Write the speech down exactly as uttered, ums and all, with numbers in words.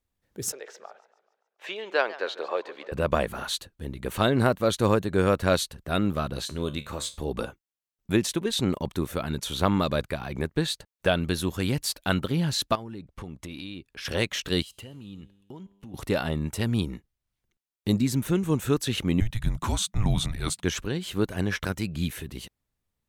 Bis zum nächsten Mal. Vielen Dank, dass du heute wieder dabei warst. Wenn dir gefallen hat, was du heute gehört hast, dann war das nur die Kostprobe. Willst du wissen, ob du für eine Zusammenarbeit geeignet bist? Dann besuche jetzt andreasbaulig punkt de Schrägstrich Termin und buch dir einen Termin. In diesem fünfundvierzig-minütigen kostenlosen Erstgespräch wird eine Strategie für dich